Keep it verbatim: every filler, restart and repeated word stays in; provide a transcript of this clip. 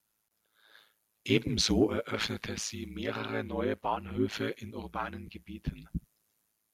Ebenso eröffnete sie mehrere neue Bahnhöfe in urbanen Gebieten.